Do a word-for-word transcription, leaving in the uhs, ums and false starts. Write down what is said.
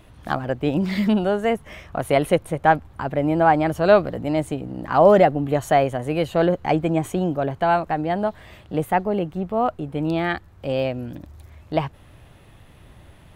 a Martín. Entonces, o sea, él se, se está aprendiendo a bañar solo, pero tiene, ahora cumplió seis, así que yo lo, ahí tenía cinco, lo estaba cambiando, le saco el equipo y tenía eh, las